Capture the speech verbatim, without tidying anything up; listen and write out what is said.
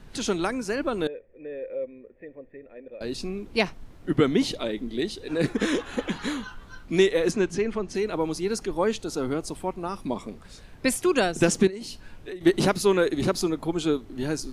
Ich wollte schon lange selber eine, eine ähm, zehn von zehn einreichen. Ja. Über mich eigentlich. Nee, er ist eine zehn von zehn, aber muss jedes Geräusch, das er hört, sofort nachmachen. Bist du das? Das bin ich. Ich habe so eine, ich habe so eine komische, wie heißt,